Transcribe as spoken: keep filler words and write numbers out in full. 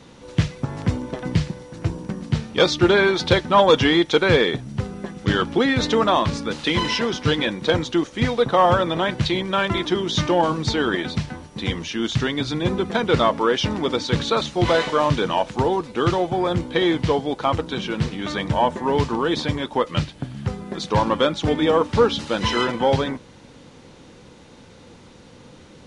Yesterday's technology today. We are pleased to announce that Team Shoestring intends to field a car in the nineteen ninety-two Storm Series. Team Shoestring is an independent operation with a successful background in off-road, dirt oval, and paved oval competition using off-road racing equipment. The Storm events will be our first venture involving